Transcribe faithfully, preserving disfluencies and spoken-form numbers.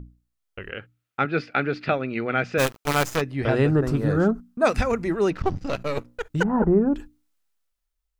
Okay. I'm just I'm just telling you when I said when I said you had the in the T V is, room. No, that would be really cool though. Yeah, dude.